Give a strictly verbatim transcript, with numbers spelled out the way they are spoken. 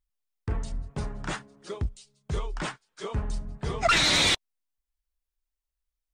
Go, go, go, go.